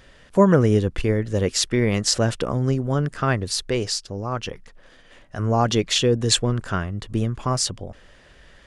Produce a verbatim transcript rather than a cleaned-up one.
Formerly it appeared that experience left only one kind of space to logic, and logic showed this one kind to be impossible.